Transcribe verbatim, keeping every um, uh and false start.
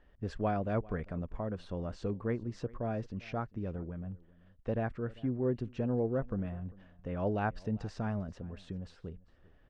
This wild outbreak on the part of Sola so greatly surprised and shocked the other women that after a few words of general reprimand, they all lapsed into silence and were soon asleep.